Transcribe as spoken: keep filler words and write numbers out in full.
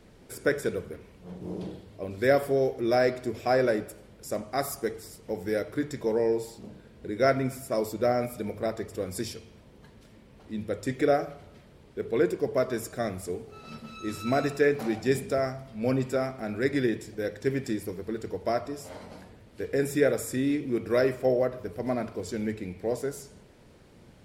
expected of them. I would therefore like to highlight some aspects of their critical roles regarding South Sudan's democratic transition. In particular, the Political Parties Council is mandated to register, monitor, and regulate the activities of the political parties. The N C R C will drive forward the permanent constitution-making process.